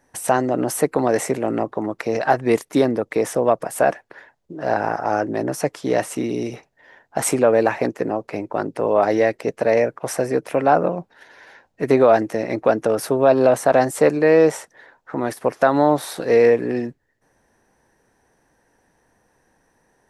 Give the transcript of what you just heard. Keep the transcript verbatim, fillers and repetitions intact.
pasando, no sé cómo decirlo, ¿no? Como que advirtiendo que eso va a pasar. Ah, al menos aquí así, así lo ve la gente, ¿no? Que en cuanto haya que traer cosas de otro lado, eh, digo, ante, en cuanto suban los aranceles, como exportamos el